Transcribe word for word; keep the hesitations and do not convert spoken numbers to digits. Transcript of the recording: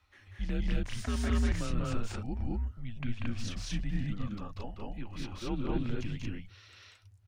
Il a tout un maximum à sa peau, il devient délégué de vingt ans et receveur de l'ordre de la Guérillerie.